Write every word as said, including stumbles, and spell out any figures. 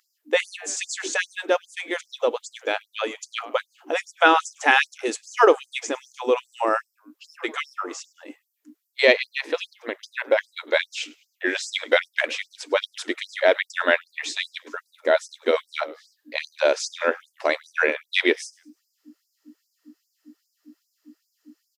They had six or seven in double figures. I'll double check that value too. But I think the balance attack is sort of what makes them look a little more pretty good recently. Yeah, I feel like you're McDermott back to the bench. You're just seeing better bench use, whether it's because you add McDermott and you're seeing improving guys to go and uh, start playing through it. Maybe it's